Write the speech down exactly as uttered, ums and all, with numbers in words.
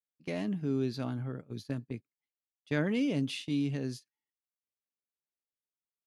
again, who is on her Ozempic journey, and she has